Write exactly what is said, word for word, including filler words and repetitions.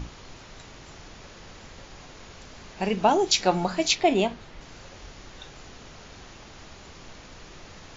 Рыбалочка в Махачкале.